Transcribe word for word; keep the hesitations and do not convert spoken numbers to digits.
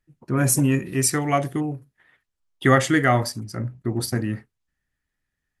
Então, assim, e- esse é o lado que eu, que eu acho legal, assim, sabe? Que eu gostaria.